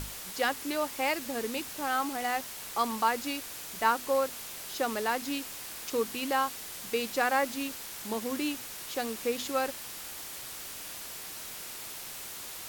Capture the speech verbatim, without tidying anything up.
ज्यांतल्यो हेर धर्मीक थळां म्हळ्यार अंबाजी, डाकोर, शमलाजी, छोटीला, बेचाराजी, महुडी, शंखेश्वर,